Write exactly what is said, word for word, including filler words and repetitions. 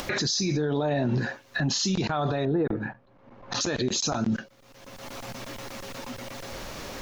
to see their land and see how they live, said his son.